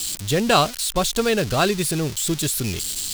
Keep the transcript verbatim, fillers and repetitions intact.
జెండా స్పష్టమైన గాలి దిశను సూచిస్తుంది.